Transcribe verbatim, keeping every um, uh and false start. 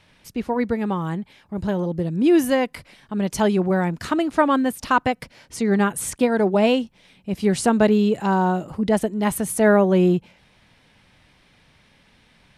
Before we bring him on, we're going to play a little bit of music. I'm going to tell you where I'm coming from on this topic so you're not scared away. If you're somebody uh, who doesn't necessarily